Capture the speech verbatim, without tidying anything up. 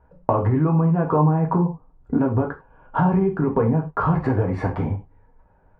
अघिल्लो महिना कमाएको लगभग हरेक रुपैयाँ खर्च गरिसकेँ।